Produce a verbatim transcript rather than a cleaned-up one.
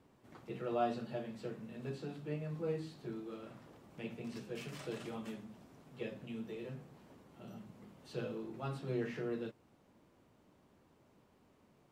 It relies on having certain indexes being in place to uh, make things efficient so that you only get new data. Um, so once we are sure that